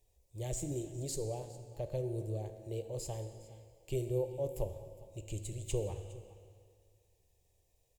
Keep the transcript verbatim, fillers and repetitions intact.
Nyasi ni nyisowa kaka ruodhwa ne osan kendo otho nikech richowa.